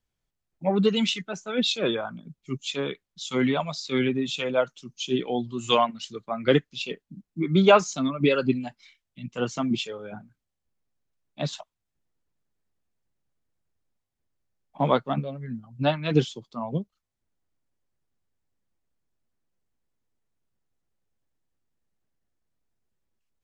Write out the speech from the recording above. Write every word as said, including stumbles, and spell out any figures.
Ama bu dediğim şipes tabii şey yani Türkçe söylüyor ama söylediği şeyler Türkçe olduğu zor anlaşılıyor falan. Garip bir şey. Bir bir yaz sen onu bir ara dinle. Enteresan bir şey o yani. En son. Ama bak ben de onu bilmiyorum. Ne, nedir Sultanoğlu?